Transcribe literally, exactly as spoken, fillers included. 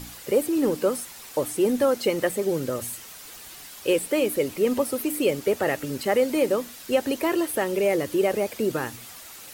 tres minutos o ciento ochenta segundos. Este es el tiempo suficiente para pinchar el dedo y aplicar la sangre a la tira reactiva.